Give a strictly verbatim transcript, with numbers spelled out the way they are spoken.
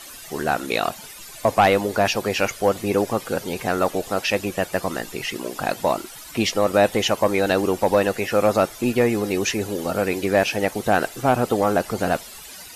hullám miatt. A pályamunkások és a sportbírók a környéken lakóknak segítettek a mentési munkákban. Kis Norbert és a Kamion Európa bajnoki sorozat így a júniusi hungaroringi versenyek után várhatóan legközelebb